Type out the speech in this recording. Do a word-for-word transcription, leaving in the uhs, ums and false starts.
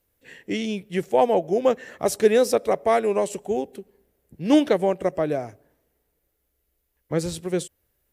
E, de forma alguma, as crianças atrapalham o nosso culto. Nunca vão atrapalhar. Mas as professoras